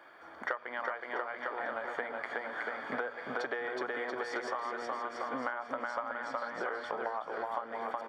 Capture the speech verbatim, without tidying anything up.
Dropping out, dropping out, and I think, think that today, today with the emphasis on math and science, there's a lot of funding.